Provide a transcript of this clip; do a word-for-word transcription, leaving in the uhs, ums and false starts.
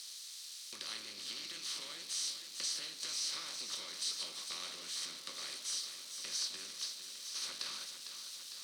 Und einen jeden Kreuz, es fällt das Hakenkreuz, auch Adolf fühlt bereits, es wird fatal.